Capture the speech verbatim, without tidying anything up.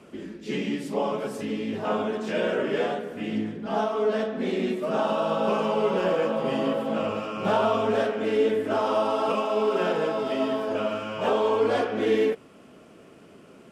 She's wanna see how the chariot feel. Now let me fly. Oh, let me fly. Now let me fly. Oh, let me fly. Oh, let me